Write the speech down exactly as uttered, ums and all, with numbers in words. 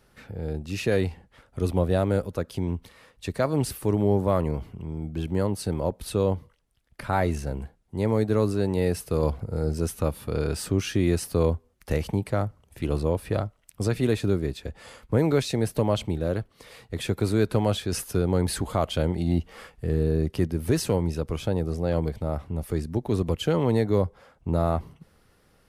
Dzisiaj rozmawiamy o takim ciekawym sformułowaniu, brzmiącym obco, kaizen. Nie, moi drodzy, nie jest to zestaw sushi, jest to technika, filozofia. Za chwilę się dowiecie. Moim gościem jest Tomasz Miller. Jak się okazuje, Tomasz jest moim słuchaczem i yy, kiedy wysłał mi zaproszenie do znajomych na, na Facebooku, zobaczyłem u niego na